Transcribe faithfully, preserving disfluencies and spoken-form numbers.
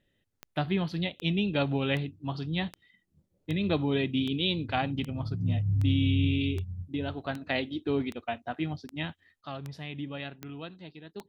Tapi maksudnya ini nggak boleh, maksudnya ini nggak boleh diiniin kan gitu, maksudnya di dilakukan kayak gitu gitu kan. Tapi maksudnya kalau misalnya dibayar duluan kayak kita tuh